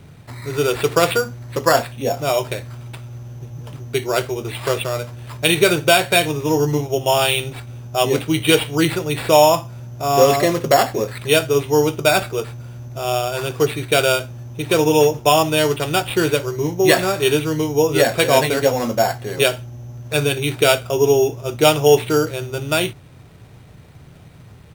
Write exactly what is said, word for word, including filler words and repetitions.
Is it a suppressor? Suppressed, yeah. No, okay. Big rifle with a suppressor on it. And he's got his backpack with his little removable mines, uh, yep. which we just recently saw. Uh, those came with the Basilisk. Yep, those were with the Basilisk. Uh, and of course he's got a he's got a little bomb there, which I'm not sure is that removable yes. or not. It is removable. Yeah, I think there. He's got one on the back too. Yep. And then he's got a little a gun holster and the knife.